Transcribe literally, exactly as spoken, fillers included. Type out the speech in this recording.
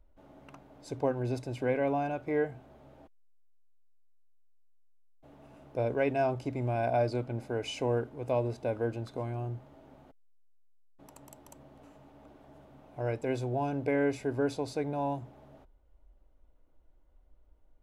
support and resistance radar line up here. But right now I'm keeping my eyes open for a short with all this divergence going on. Alright, there's one bearish reversal signal.